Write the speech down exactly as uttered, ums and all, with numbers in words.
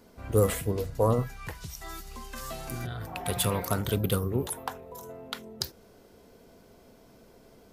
dua puluh volt. Nah, kita colokkan terlebih dahulu.